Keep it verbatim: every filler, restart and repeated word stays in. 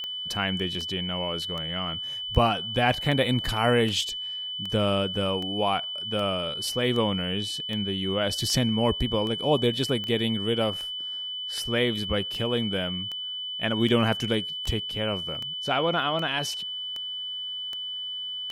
time they just didn't know what was going on. But that kind of encouraged the the the slave owners in the U S to send more people. Like, oh, they're just like getting rid of slaves by killing them, and we don't have to like take care of them. So I wanna I wanna ask,